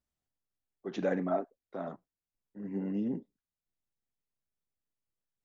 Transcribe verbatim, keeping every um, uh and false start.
Quantidade máxima. Tá. Uhum.